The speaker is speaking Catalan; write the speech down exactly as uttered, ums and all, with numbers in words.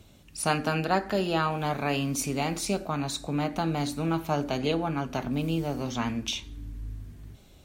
S'entendrà que hi ha una reincidència quan es cometa més d'una falta lleu en el termini de dos anys.